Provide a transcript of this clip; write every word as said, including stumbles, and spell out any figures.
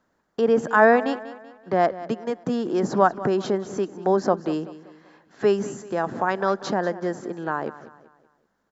It is ironic that dignity is what patients seek most of they face their final challenges in life.